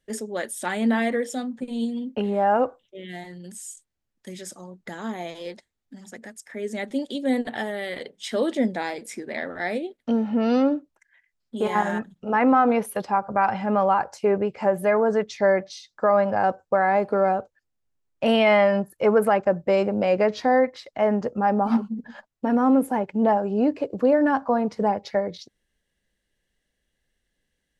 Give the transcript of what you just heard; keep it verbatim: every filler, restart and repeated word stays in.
it's what, cyanide or something. Yep. And they just all died. And I was like, that's crazy. I think even uh children died too there, right? Mm-hmm. Yeah. Yeah. My mom used to talk about him a lot too, because there was a church growing up where I grew up, and it was like a big mega church. And my mom, my mom was like, no, you can, we're not going to that church.